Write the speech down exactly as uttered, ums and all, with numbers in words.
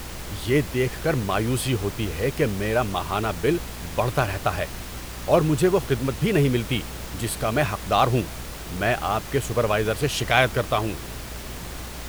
ये देखकर मायूसी होती है कि मेरा माहाना बिल बढ़ता रहता है और मुझे वो खिदमत भी नहीं मिलती जिसका मैं हकदार हूँ। मैं आपके सुपरवाइज़र से शिकायत करता हूँ।